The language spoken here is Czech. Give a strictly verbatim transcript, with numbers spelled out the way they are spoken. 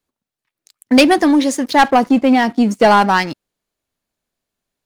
dejme tomu, že se třeba platíte nějaké vzdělávání.